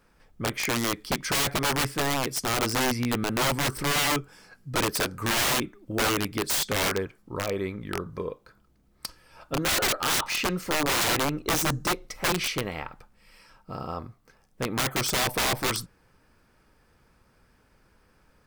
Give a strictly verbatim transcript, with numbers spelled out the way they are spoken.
Make sure you keep track of everything. It's not as easy to maneuver through, but it's a great way to get started writing your book. Another option for writing is a dictation app. Um, I think Microsoft offers